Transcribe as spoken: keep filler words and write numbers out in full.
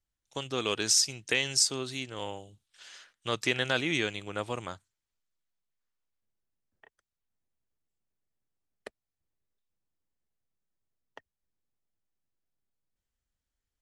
con dolores intensos y no, no tienen alivio de ninguna forma.